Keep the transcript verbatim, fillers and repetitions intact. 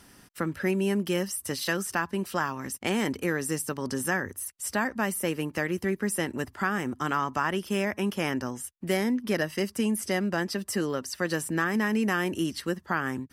From premium gifts to show-stopping flowers and irresistible desserts, start by saving thirty-three percent with Prime on all body care and candles. Then get a fifteen-stem bunch of tulips for just nine ninety-nine each with Prime.